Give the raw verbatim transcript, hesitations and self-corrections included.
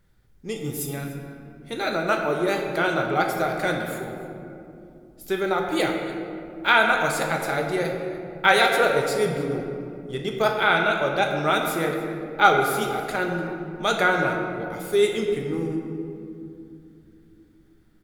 ne nsia. Hena na na ɔyɛ Ghana Black Star kandifoɔ? Stephen Appiah a na ɔhyɛ ataadeɛ a yɛatwerɛ akyire bi no yɛ nipa a na ɔda mmeranteɛ a wɔsi akan ma Ghana wɔ afei mpenu